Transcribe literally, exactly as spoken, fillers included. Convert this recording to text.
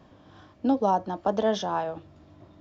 ну ладно подражаю